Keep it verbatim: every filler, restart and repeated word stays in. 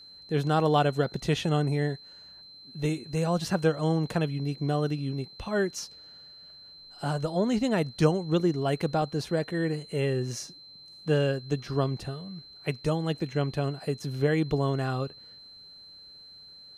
There's not a lot of repetition on here. They they all just have their own kind of unique melody, unique parts. Uh, the only thing I don't really like about this record is the the drum tone. I don't like the drum tone. It's very blown out.